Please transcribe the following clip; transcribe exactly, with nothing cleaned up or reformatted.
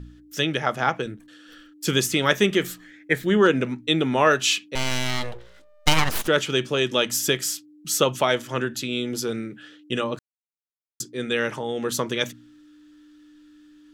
thing to have happen to this team. I think if if we were into, into March and a stretch where they played like six sub five hundred teams and, you know, in there at home or something, I think